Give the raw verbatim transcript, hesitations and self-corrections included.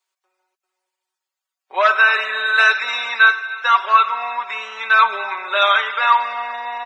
وذر الذين اتخذوا دينهم لعبا